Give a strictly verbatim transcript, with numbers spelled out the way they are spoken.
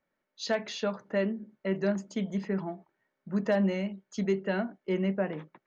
Chaque chorten est d'un style différent, bhoutanais, tibétain et népalais.